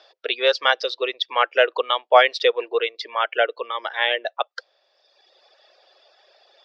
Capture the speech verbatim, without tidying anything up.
previous matches గురించి మాట్లాడుకున్నాం, points table గురించి మాట్లాడుకున్నాం అండ్ అప్